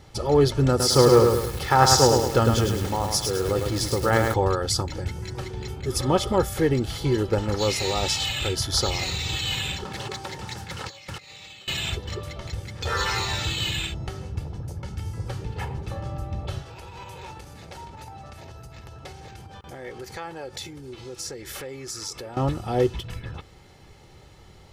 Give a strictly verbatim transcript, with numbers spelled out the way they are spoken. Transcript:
He's always been that sort of castle dungeon monster, like he's the Rancor or something. It's much more fitting here than it was the last place you saw him. Alright, with kind of two, let's say, phases down, I